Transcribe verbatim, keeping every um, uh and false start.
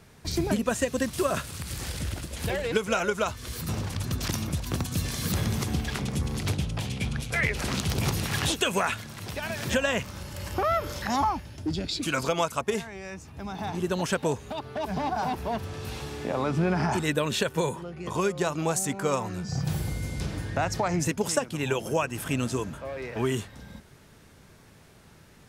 Il est passé à côté de toi. Le v'là, le v'là. Je te vois. Je l'ai. Tu l'as vraiment attrapé? Il est dans mon chapeau. Il est dans le chapeau. Regarde-moi ses cornes. C'est pour ça qu'il est le roi des frinosomes. Oui.